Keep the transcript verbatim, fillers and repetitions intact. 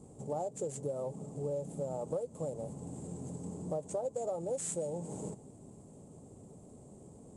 latches go with uh, brake cleaner. I've tried that on this thing.